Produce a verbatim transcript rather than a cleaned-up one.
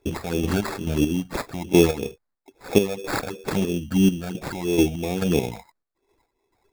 because this leads to the four X X L B mental minor.